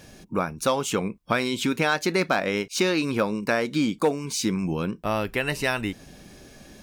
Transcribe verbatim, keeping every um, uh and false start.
阮昭雄，欢迎收听这礼拜的小英雄台语讲新闻。呃，今日是哪里？